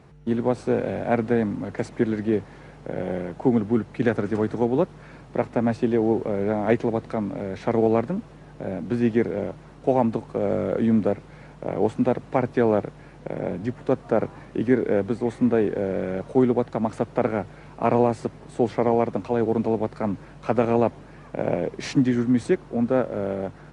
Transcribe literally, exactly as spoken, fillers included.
Елбасы әрдайым кәсіпкерлерге көңіл бөліп келе жатыр деп айтуға болады. Бірақ та мәселе ол айтылып жатқан шаруалардың біз егер қоғамдық ұйымдар, осындар партиялар, депутаттар, егер біз осындай қойылып жатқан мақсаттарға араласып, сол шаралардың қалай орындалып жатқанын қадағалап, ішінде жүрмесек, онда